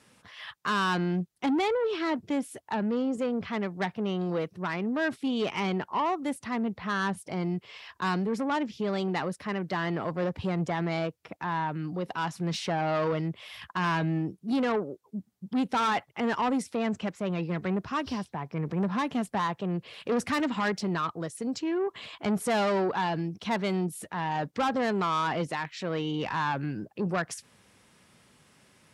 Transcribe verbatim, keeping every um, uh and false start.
Um, and then we had this amazing kind of reckoning with Ryan Murphy, and all of this time had passed, and um, there was a lot of healing that was kind of done over the pandemic um, with us on the show. And, um, you know, we thought, and all these fans kept saying, are you going to bring the podcast back? You're going to bring the podcast back. And it was kind of hard to not listen to. And so um, Kevin's uh, brother-in-law is actually um, works